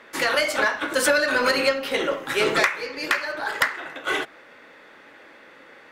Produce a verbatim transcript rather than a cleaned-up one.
कर रहे थे ना तो सबसे पहले मेमोरी गेम खेल लो, गेम का गेम भी हो जाता।